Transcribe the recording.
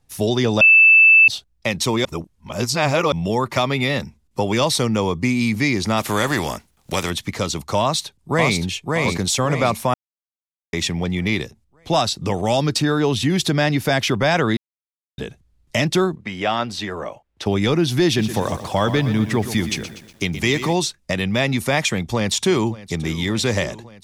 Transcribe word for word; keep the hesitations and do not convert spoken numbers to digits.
fully electric and Toyota. It's ahead of more coming in. But we also know a B E V is not for everyone, whether it's because of cost, range, cost, range or concern range. about financing when you need it. Plus, the raw materials used to manufacture batteries. Enter Beyond Zero, Toyota's vision for a carbon-neutral future in vehicles and in manufacturing plants, too, in the years ahead.